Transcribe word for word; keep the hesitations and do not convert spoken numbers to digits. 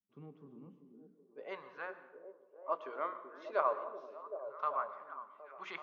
Tuna oturdunuz. Ve elinize atıyorum silah aldınız. Tabanca. Bu şekilde